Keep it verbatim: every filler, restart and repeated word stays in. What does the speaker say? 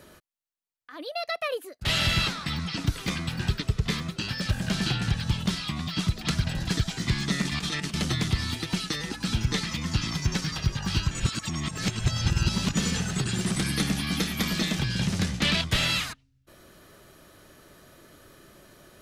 アニメ語りず。